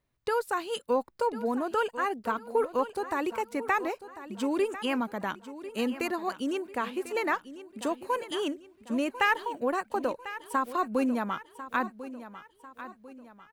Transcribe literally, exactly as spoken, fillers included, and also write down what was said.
ᱴᱟᱹᱣ ᱥᱟᱹᱦᱤ ᱚᱠᱛᱚ ᱵᱚᱱᱚᱫᱚᱞ ᱟᱨ ᱜᱟᱹᱠᱷᱩᱲ ᱚᱠᱛᱚ ᱛᱟᱹᱞᱤᱠᱟ ᱪᱮᱛᱟᱱ ᱨᱮ ᱡᱳᱨᱤᱧ ᱮᱢ ᱟᱠᱟᱫᱟ, ᱮᱱᱛᱮ ᱨᱮᱦᱚᱸ ᱤᱧᱤᱧ ᱠᱟᱹᱦᱤᱥ ᱞᱮᱱᱟ ᱡᱚᱠᱷᱚᱱ ᱤᱧ ᱱᱮᱛᱟᱨ ᱦᱚᱸ ᱚᱲᱟᱜ ᱠᱚᱫᱚ ᱥᱟᱯᱷᱟ ᱵᱟᱹᱧ ᱧᱟᱢᱟ ᱟᱨ